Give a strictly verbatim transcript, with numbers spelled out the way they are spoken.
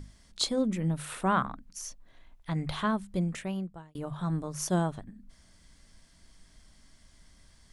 children of France, and have been trained by your humble servant.